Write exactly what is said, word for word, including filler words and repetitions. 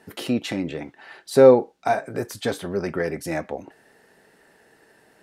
key changing. So uh, it's just a really great example.